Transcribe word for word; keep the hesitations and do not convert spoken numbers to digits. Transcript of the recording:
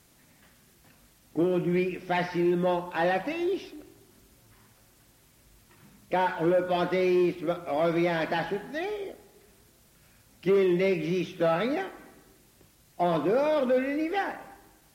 conduit facilement à l'athéisme, car le panthéisme revient à soutenir qu'il n'existe rien en dehors de l'univers.